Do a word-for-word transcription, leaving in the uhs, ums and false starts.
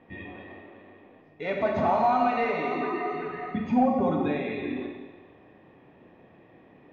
ए पछावां मेरे पिछू टुरदे